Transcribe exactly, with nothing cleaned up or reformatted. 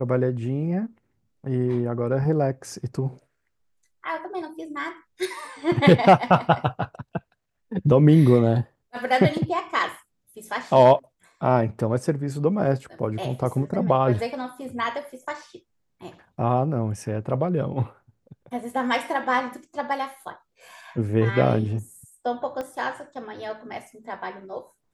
trabalhadinha e agora relax. E tu? Ah, eu também não fiz nada. Domingo, né? Na verdade, eu limpei a casa. Fiz faxina. Ó, ah, então é serviço doméstico, pode É, contar fiz como também. Pode trabalho. dizer que eu não fiz nada, eu fiz faxina. É. Ah, não, isso aí é trabalhão. Às vezes dá mais trabalho do que trabalhar fora. Verdade. Mas estou um pouco ansiosa, que amanhã eu começo um trabalho novo.